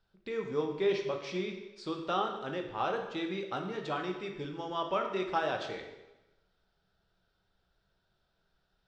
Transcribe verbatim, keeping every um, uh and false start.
વ્યોમકેશ બક્ષી, સુલતાન અને ભારત જેવી અન્ય જાણીતી ફિલ્મોમાં પણ દેખાયા છે.